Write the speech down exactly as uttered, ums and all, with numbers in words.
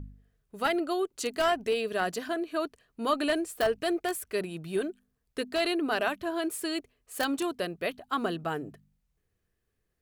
وۄں گوٚو چِکا دیو راجاہن ہیوٚت مو٘غلن سلطنتس قریب یُن تہٕ کٔرٕن مراٹھاہن سۭتۍ سمجھوتن پیٹھ عمل بنٛد۔